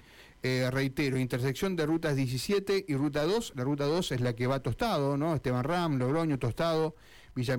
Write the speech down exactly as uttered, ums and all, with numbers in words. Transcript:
Eh, reitero, intersección de rutas diecisiete y ruta dos. La ruta dos es la que va a Tostado, ¿no? Esteban Ram, Logroño, Tostado, Villa